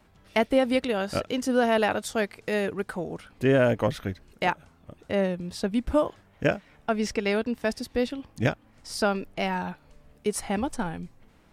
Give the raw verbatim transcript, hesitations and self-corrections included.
Ja, det er virkelig også. Ja. Indtil videre har jeg lært at trykke uh, record. Det er et godt skridt. Ja. Øhm, så vi er på, ja. Og vi skal lave den første special, ja. Som er It's Hammer Time.